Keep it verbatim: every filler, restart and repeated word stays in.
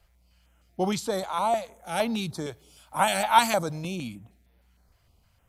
Where we say, I, I need to, I, I have a need.